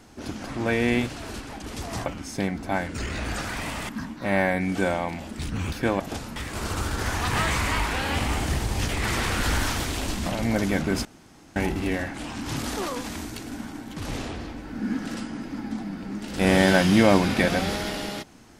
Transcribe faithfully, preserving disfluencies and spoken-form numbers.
to play at the same time and um, kill it. I'm gonna get this right here. And I knew I would get him.